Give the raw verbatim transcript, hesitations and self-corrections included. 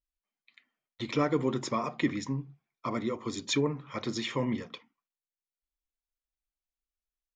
Die Klage wurde zwar abgewiesen, aber die Opposition hatte sich formiert.